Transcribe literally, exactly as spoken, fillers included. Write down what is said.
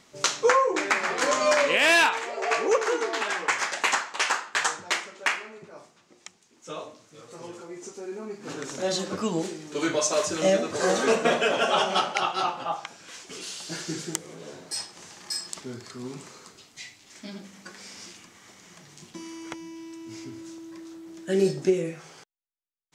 Yeah! Co? Ta holka ví, co to je dynamika. Já řekl cool. To vy basáci nemůžete pochopit. To je cool. I need beer.